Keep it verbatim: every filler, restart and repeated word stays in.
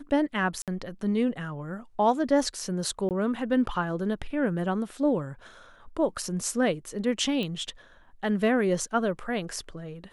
had been absent at the noon hour, all the desks in the schoolroom had been piled in a pyramid on the floor, books and slates interchanged, and various other pranks played.